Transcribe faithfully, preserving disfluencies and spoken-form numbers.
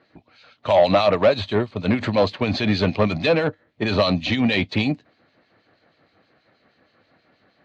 Call now to register for the Nutrimost Twin Cities and Plymouth dinner. It is on June eighteenth.